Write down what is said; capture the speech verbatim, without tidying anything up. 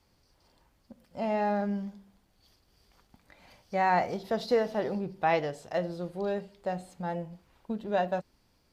Ähm, ja, ich verstehe das halt irgendwie beides. Also sowohl, dass man gut über etwas